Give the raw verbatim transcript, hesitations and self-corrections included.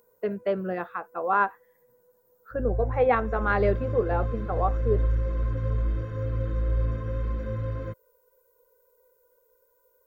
เต็มๆเลยอะค่ะแต่ว่าคือหนูก็พยายามจะมาเร็วที่สุดแล้วเพียงแต่ว่าคือ